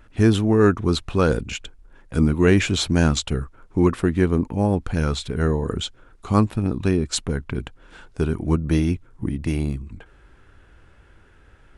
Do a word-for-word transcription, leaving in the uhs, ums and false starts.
His word was pledged, and the gracious Master, who had forgiven all past errors, confidently expected that it would be redeemed.